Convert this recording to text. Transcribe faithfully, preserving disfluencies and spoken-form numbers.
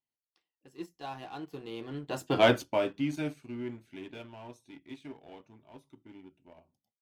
Es ist daher anzunehmen, dass bereits bei dieser frühen Fledermaus die Echoortung ausgebildet war.